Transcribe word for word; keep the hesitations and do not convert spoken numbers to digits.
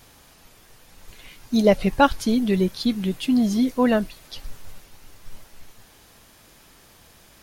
Il a fait partie de l'équipe de Tunisie olympique.